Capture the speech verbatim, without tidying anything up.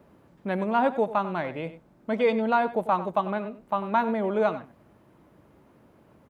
ไหนมึงเล่าให้กูฟังใหม่ดิเมื่อกี้ไอ้นิวเล่าให้กูฟังกูฟังแม่งฟังแม่งไม่รู้เรื่อง